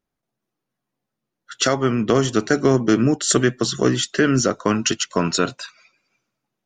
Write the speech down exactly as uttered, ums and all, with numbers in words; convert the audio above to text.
Chciałbym dojść do tego, by móc sobie pozwolić tym zakończyć koncert.